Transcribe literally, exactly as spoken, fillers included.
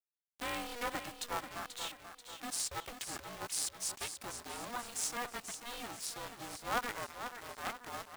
They never had talked much. And second to it, he was speaking when he said that he was water and water and water.